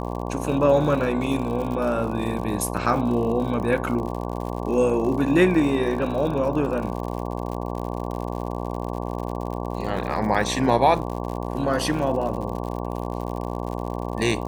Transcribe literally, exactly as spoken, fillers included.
شوفهم بقى هما نايمين وهما بي- بيستحموا وهما بياكلوا، و- وبالليل يجمعوهم ويقعدوا يغنوا. يعني هم عايشين مع بعض؟ هما عايشين مع بعض اهو. ليه؟